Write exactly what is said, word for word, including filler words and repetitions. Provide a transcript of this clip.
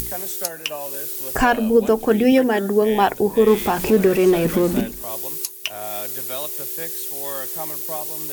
Kar budho kod yueyo maduong' mar Uhuru Park yudore Nairobi.